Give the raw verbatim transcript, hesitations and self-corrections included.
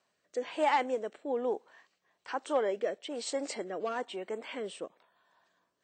这个黑暗面的暴露，他做了一个最深层的挖掘跟探索。